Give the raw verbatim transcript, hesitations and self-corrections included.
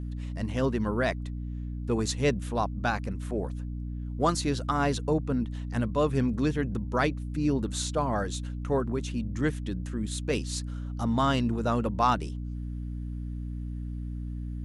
and held him erect, though his head flopped back and forth. Once his eyes opened, and above him glittered the bright field of stars toward which he drifted through space, a mind without a body.